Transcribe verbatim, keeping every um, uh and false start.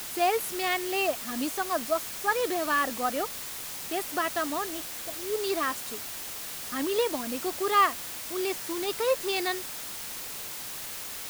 सेल्सम्यानले हामीसँग जसरी व्यवहार गर्यो त्यसबाट म निकै निराश छु। हामीले भनेको कुरा उनले सुनेकै थिएनन्।